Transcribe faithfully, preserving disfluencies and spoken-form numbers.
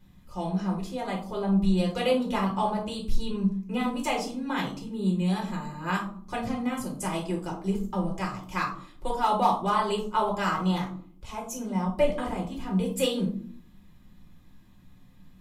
ของมหาวิทยาลัยโคลัมเบียก็ได้มีการออกมาตีพิมพ์งานวิจัยชิ้นใหม่ที่มีเนื้อหาค่อนข้างน่าสนใจเกี่ยวกับลิฟต์อวกาศค่ะพวกเขาบอกว่าลิฟต์อวกาศเนี่ยแท้จริงแล้วเป็นอะไรที่ทำได้จริง